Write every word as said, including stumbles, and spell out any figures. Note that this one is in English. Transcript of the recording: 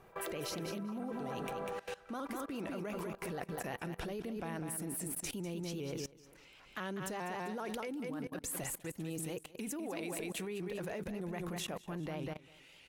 station in Mortlake. Mark has been a record collector and played in bands since his teenage years. And uh, like anyone obsessed with music, he's always dreamed of opening a record shop one day.